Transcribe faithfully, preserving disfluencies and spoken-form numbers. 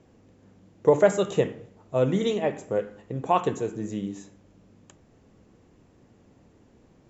Professor Kim, a leading expert in Parkinson's disease